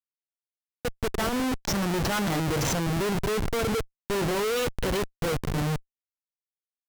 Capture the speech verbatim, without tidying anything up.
Sono di John Henderson, Bill Bruford, Roy Rick Bateman.